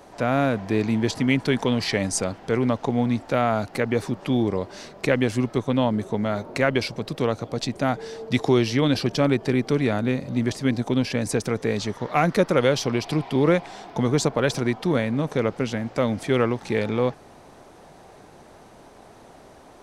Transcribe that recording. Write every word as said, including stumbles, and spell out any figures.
dell'investimento in conoscenza per una comunità che abbia futuro, che abbia sviluppo economico, ma che abbia soprattutto la capacità di coesione sociale e territoriale. L'investimento in conoscenza è strategico, anche attraverso le strutture come questa palestra di Tuenno, che rappresenta un fiore all'occhiello.